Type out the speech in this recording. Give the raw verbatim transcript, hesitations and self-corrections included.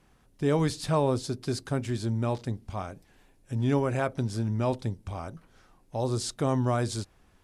They always tell us that this country's a melting pot. And you know what happens in a melting pot? All the scum rises.